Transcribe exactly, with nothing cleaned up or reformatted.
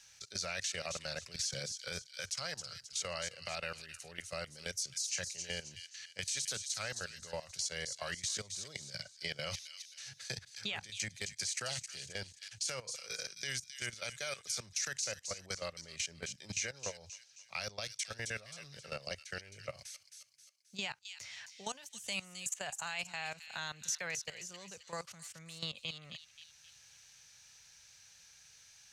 is I actually automatically set a, a timer. So I about every forty-five minutes, it's checking in. It's just a timer to go off to say, are you still doing that? You know? Yeah. Or did you get distracted? And so uh, there's, there's, I've got some tricks I play with automation, but in general, I like turning it on and I like turning it off. Yeah. One of the things that I have um, discovered that is a little bit broken for me in